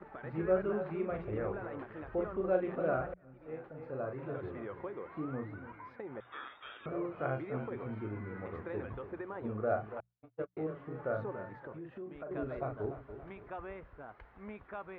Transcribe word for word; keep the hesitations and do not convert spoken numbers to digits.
जिबाजौ जि मायथाइयाव पर्तुगालिफोरा मोनसे ओनसोलारि लोगो टिम'जी जाहाजनि बिथोनगिरिनि मददजों खुंग्रा बिजापुर सुल्तान इउसुफ आदिल शाहखौ